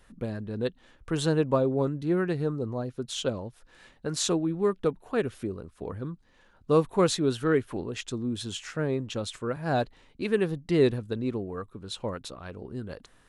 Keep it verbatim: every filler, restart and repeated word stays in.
band in it, presented by one dearer to him than life itself, and so we worked up quite a feeling for him, though of course he was very foolish to lose his train just for a hat, even if it did have the needlework of his heart's idol in it.